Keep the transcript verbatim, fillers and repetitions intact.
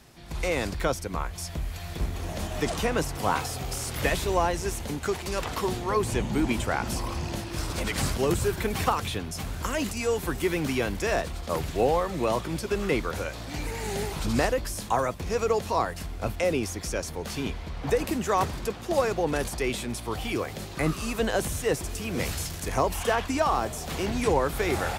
and customize. The Chemist class specializes in cooking up corrosive booby traps and explosive concoctions ideal for giving the undead a warm welcome to the neighborhood. Medics are a pivotal part of any successful team. They can drop deployable med stations for healing and even assist teammates to help stack the odds in your favor.